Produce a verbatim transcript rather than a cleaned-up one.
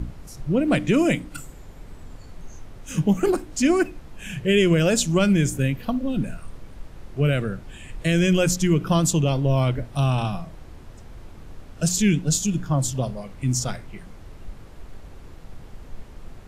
What am I doing? What am I doing? Anyway, let's run this thing. Come on now. Whatever. And then let's do a console.log. Uh, let's do let's do the console.log inside here.